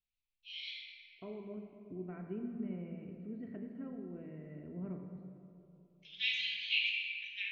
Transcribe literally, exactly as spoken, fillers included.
اه والله. وبعدين آه، الفلوس دي خدتها و- وهربت.